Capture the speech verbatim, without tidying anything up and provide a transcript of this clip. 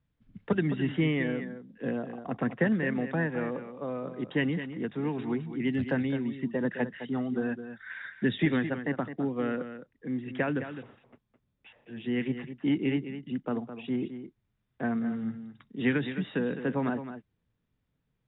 pas de musicien euh, euh, en tant que tel, mais mon père euh, euh, est pianiste, il a toujours joué. Il vient d'une famille où c'était la tradition de, de suivre un certain parcours euh, musical. De... J'ai hérité, hérité, pardon, j'ai, euh, j'ai reçu ce, cette formation.